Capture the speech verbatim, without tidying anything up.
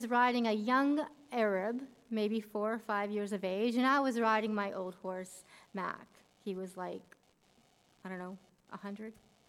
riding a young Arab, maybe four or five years of age, and I was riding my old horse, Mac. He was like, I don't know, a hundred.